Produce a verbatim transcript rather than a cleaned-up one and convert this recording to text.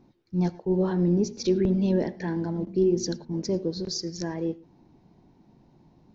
nyakubahwa minisitiri w intebe atanga amabwiriza ku nzego zose za leta